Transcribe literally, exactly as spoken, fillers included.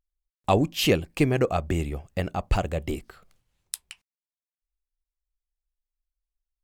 Auchiel kimedo abiriyo en apar gadek.